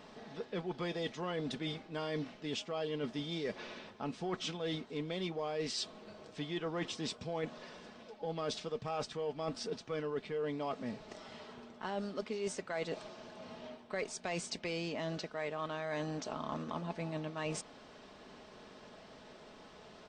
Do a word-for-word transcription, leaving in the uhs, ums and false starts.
it will be their dream to be named the Australian of the Year. Unfortunately, in many ways, for you to reach this point, almost for the past twelve months, it's been a recurring nightmare. Um, look, it is a great, great space to be and a great honour, and um, I'm having an amazing